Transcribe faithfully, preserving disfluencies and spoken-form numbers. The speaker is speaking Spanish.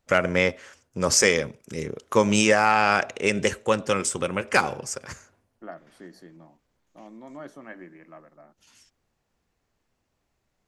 comprarme, no sé, eh, comida en descuento en el supermercado. O sea, Claro, sí, sí, no. No, no, no, eso no es vivir, la verdad.